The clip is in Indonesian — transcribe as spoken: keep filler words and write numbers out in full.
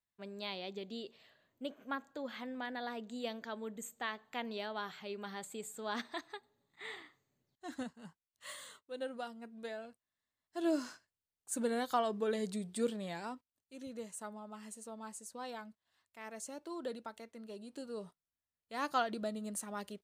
ya. Jadi nikmat Tuhan mana lagi yang kamu dustakan ya, wahai mahasiswa. Bener banget, Bel. Aduh, sebenarnya kalau boleh jujur nih ya, iri deh sama mahasiswa-mahasiswa yang K R S-nya tuh udah dipaketin kayak gitu tuh. Ya kalau dibandingin sama kita